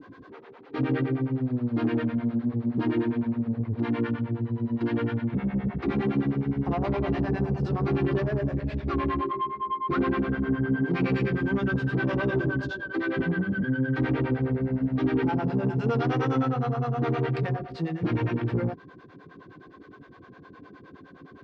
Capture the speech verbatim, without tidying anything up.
Captain.